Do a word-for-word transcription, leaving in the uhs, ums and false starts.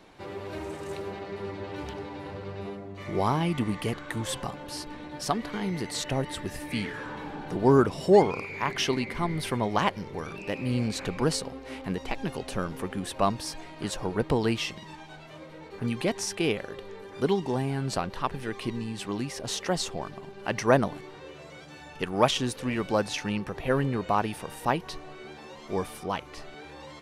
Why do we get goosebumps? Sometimes it starts with fear. The word horror actually comes from a Latin word that means to bristle, and the technical term for goosebumps is horripilation. When you get scared, little glands on top of your kidneys release a stress hormone, adrenaline. It rushes through your bloodstream, preparing your body for fight or flight.